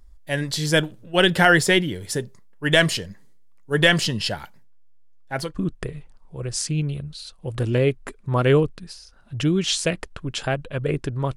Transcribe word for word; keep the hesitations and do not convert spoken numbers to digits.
And she said, what did Kyrie say to you? He said, redemption. Redemption shot. That's what... Pute, or Essenians, of the Lake Mareotis, a Jewish sect which had abated much